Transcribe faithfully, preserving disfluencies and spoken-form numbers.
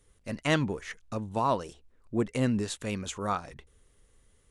An ambush, a volley, would end this famous ride.